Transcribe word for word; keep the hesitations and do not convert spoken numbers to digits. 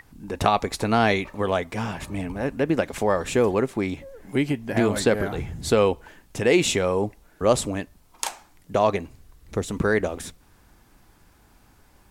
the topics tonight, we're like, gosh, man, that'd be like a four-hour show. What if we we could do them separately? Yeah. So today's show, Russ went dogging for some prairie dogs.